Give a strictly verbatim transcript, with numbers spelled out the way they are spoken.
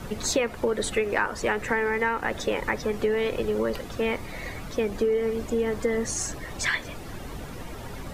You can't pull the string out. See, I'm trying right now. I can't. I can't do it anyways. I can't. Can't do anything on this.